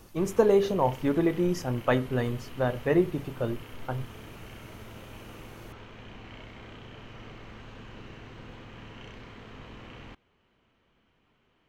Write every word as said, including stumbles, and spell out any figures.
Installation of utilities and pipelines were very difficult and